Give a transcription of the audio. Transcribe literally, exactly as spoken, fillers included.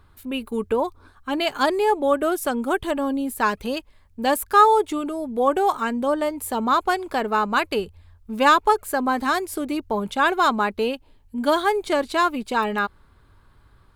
એફબી-ગુટો અને અન્ય બોડો સંગઠનોની સાથે દસકાઓ જૂનું બોડો આંદોલન સમાપન કરવા માટે વ્યાપક સમાધાન સુધી પહોંચાડવા માટે ગહન ચર્ચા વિચારણા